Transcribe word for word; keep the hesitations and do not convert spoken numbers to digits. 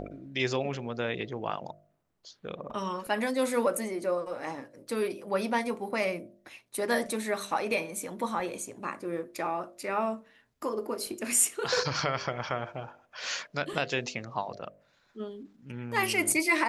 理综什么的也就完了。嗯，反正就是我自己就，哎，就是我一般就不会觉得就是好一点也行，不好也行吧，就是只要只要够得过去就行。那那真挺好的。嗯，但是嗯。其实还。